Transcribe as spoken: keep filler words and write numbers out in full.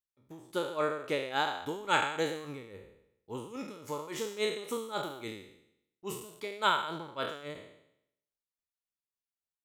पुस्तक ऑर्डर केल्या दोन आठवडे जावन गेले अजून कन्फर्मेशन मेल पासून ना तुमगेली पुस्तक केन्ना हातांत पडपाचें